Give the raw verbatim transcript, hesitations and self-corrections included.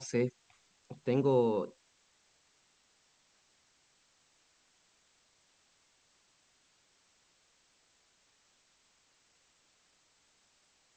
sé, tengo,